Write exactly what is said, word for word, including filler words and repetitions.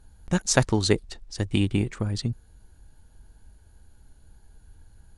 "That settles it," said the Idiot, rising.